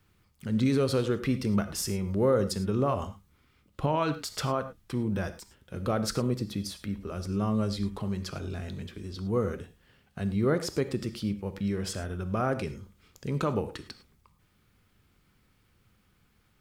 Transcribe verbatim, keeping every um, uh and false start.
And Jesus was repeating back the same words in the law. Paul taught through that, that God is committed to his people as long as you come into alignment with his word. And you're expected to keep up your side of the bargain. Think about it.